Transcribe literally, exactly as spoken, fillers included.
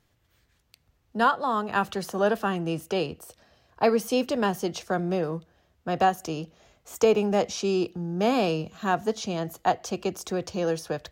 Not long after solidifying these dates, I received a message from Moo, my bestie, stating that she may have the chance at tickets to a Taylor Swift